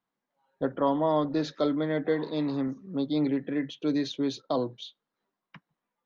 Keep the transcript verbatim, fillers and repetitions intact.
The trauma of this culminated in him making retreats to the Swiss Alps.